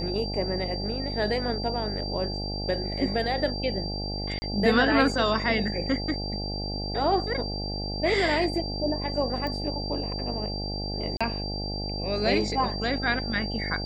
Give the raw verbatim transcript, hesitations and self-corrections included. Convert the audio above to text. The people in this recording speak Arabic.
يعني ايه كبني ادمين احنا دايما طبعا هو البن- البني ادم كده دايما دماغنا عايز ياخد كل مسوحانا. حاجه. اه دايما عايز ياخد كل حاجه ومحدش بياخد كل حاجه معاه يعني. صح. ما والله ش... ينفعش. والله فعلا معاكي حق.